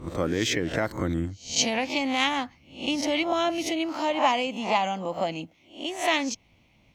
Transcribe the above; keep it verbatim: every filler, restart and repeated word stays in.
مطالعه شرکت کنیم؟ چرا که نه؟ اینطوری ما هم میتونیم کاری برای دیگران بکنیم. این زنجیره